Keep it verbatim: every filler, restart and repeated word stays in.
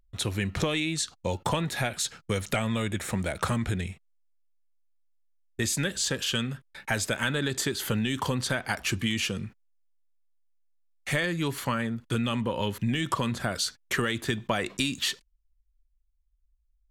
of employees or contacts who have downloaded from that company. This next section has the analytics for new contact attribution. Here you'll find the number of new contacts created by each